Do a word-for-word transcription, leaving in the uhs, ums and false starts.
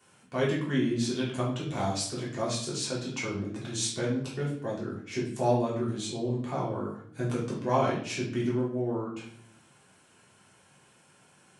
By degrees it had come to pass that Augustus had determined that his spendthrift brother should fall under his own power, and that the bride should be the reward.